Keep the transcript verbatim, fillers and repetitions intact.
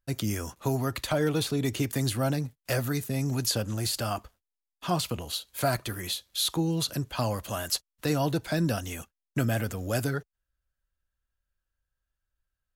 like you, who work tirelessly to keep things running, everything would suddenly stop. Hospitals, factories, schools, and power plants, they all depend on you. No matter the weather,